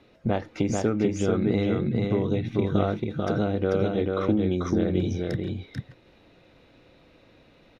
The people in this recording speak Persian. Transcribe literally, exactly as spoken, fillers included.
وقتی صبح جمعه با رفیقات قرار کو میذاری؟